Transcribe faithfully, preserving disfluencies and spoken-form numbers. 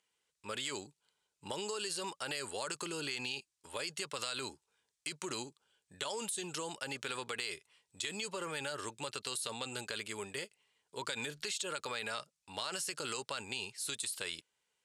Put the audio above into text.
మరియు మంగోలిజం అనే వాడుకలో లేని వైద్య పదాలు ఇప్పుడు డౌన్ సిండ్రోమ్ అని పిలువబడే జన్యుపరమైన రుగ్మతతో సంబంధం కలిగి ఉండే ఒక నిర్దిష్ట రకమైన మానసిక లోపాన్ని సూచిస్తాయి.